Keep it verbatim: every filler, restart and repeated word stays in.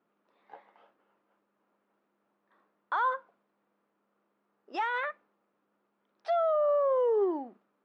哦呀！